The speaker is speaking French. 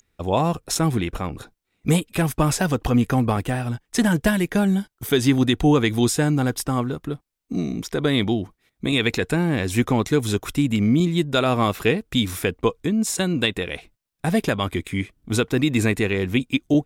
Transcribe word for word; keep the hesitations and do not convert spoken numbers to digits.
avoir sans vous les prendre. Mais quand vous pensez à votre premier compte bancaire, tu sais, dans le temps à l'école, là, vous faisiez vos dépôts avec vos scènes dans la petite enveloppe. Là. Hum, c'était bien beau. Mais avec le temps, ce vieux compte-là vous a coûté des milliers de dollars en frais, puis vous ne faites pas une scène d'intérêt. Avec la Banque Q, vous obtenez des intérêts élevés et aucun